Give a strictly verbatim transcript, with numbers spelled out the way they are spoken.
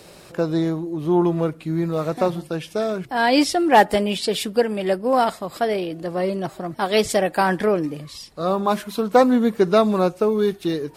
کله زوړ عمر کې وینو هغه تاسو ته شته؟ ایسم راته نشته، شکر مې لګو اخو خدای دوايي نه خورم، هغه سره کنټرول دی. ماشو سلطان بیبي کدا مناته وي چې